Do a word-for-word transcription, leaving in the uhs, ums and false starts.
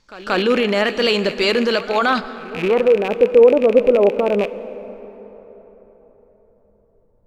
கல்லூரி நேரத்துல இந்த பேருந்துல போனா வியர்வை நாட்டத்தோட வகுப்புல உட்காரணும்.